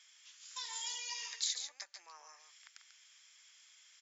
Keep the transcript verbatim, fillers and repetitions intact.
Почему так мало?